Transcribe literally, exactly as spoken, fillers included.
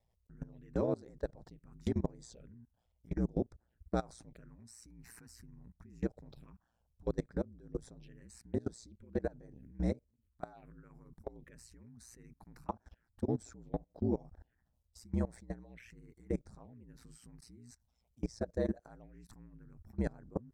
Le nom des Doors est apporté par Jim Morrison et le groupe, par son talent, signe facilement plusieurs contrats pour des clubs de Los Angeles, mais aussi pour des labels. Mais, par leur provocation, ces contrats tournent souvent court. Signant finalement chez Elektra en mille neuf cent soixante-six, ils s'attellent à l'enregistrement de leur premier album,